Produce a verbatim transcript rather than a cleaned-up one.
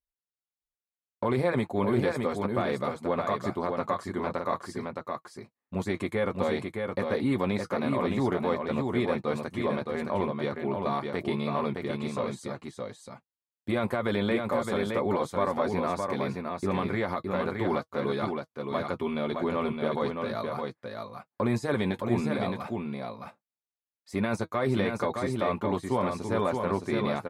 Oli helmikuun yhdestoista päivä vuonna kaksituhattakaksikymmentäkaksi. Musiikki kertoi, että Iivo Niskanen oli juuri voittanut viidentoista kilometrin olympiakultaa Pekingin olympiakisoissa. Pian kävelin leikkaussalista ulos varovaisin askelin, ilman riehakkaita tuuletteluja, vaikka tunne oli kuin olympiavoittajalla. Olin selvinnyt kunnialla. Sinänsä kaihileikkauksista on tullut Suomessa sellaista rutiinia,